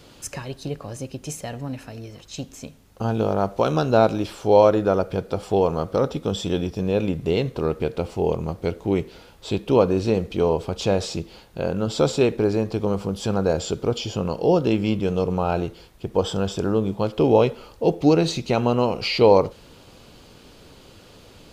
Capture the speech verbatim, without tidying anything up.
scarichi le cose che ti servono e fai gli esercizi. Allora, puoi mandarli fuori dalla piattaforma, però ti consiglio di tenerli dentro la piattaforma, per cui se tu ad esempio facessi, eh, non so se è presente come funziona adesso, però ci sono o dei video normali che possono essere lunghi quanto vuoi, oppure si chiamano short.